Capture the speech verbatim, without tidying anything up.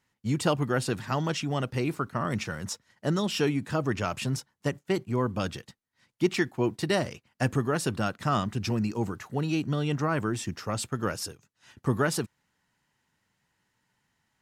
You tell Progressive how much you want to pay for car insurance, and they'll show you coverage options that fit your budget. Get your quote today at Progressive dot com to join the over twenty-eight million drivers who trust Progressive. Progressive.